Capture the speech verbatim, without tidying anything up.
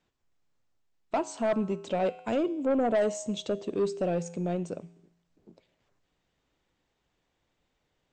Was haben die drei einwohnerreichsten Städte Österreichs gemeinsam?